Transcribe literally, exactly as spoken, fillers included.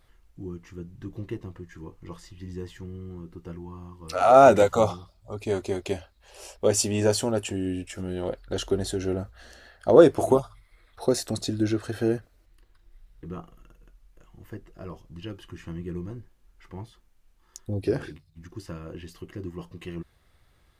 où euh, tu vas de conquête un peu, tu vois. Genre Civilisation, euh, Total War, euh, Ah, Age of Empires. d'accord. Ok, ok, ok. Ouais, Civilisation, là, tu, tu me... Ouais, là, je connais ce jeu-là. Ah ouais, et Ouais. pourquoi? Pourquoi c'est ton style de jeu préféré? Et ben, en fait, alors, déjà parce que je suis un mégalomane, je pense. Ok. Euh, et du coup, ça, j'ai ce truc-là de vouloir conquérir.